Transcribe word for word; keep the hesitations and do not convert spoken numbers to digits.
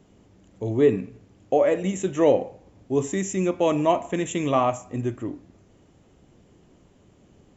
A win, or at least a draw, will see Singapore not finishing last in the group